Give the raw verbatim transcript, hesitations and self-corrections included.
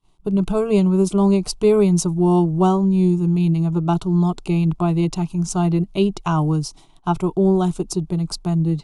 but Napoleon, with his long experience of war, well knew the meaning of a battle not gained by the attacking side in eight hours after all efforts had been expended.